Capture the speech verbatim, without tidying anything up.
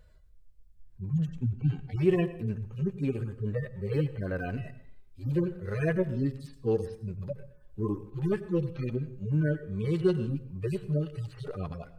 துருக்கியவர்களுக்குள்ள வேலைக்காரரான இவன் ராடர் leech scores என்பவர் ஒரு புலத்தோர் தீவின் முன்னாள் மேஜர் லீக் பேஸ்பால் கேச்சர் ஆவார்.